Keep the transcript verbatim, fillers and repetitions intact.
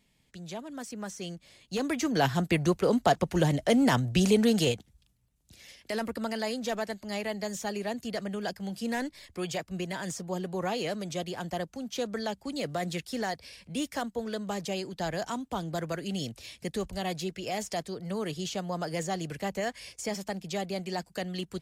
pinjaman masing-masing yang berjumlah hampir dua puluh empat perpuluhan enam bilion ringgit. Dalam perkembangan lain, Jabatan Pengairan dan Saliran tidak menolak kemungkinan projek pembinaan sebuah lebuh raya menjadi antara punca berlakunya banjir kilat di Kampung Lembah Jaya Utara, Ampang baru-baru ini. Ketua Pengarah J P S, Datuk Nur Hisham Muhammad Ghazali berkata, siasatan kejadian dilakukan meliputi